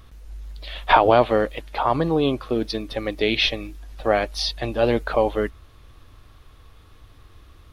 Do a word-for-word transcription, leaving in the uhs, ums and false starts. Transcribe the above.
However, it commonly includes intimidation, threats, and other covert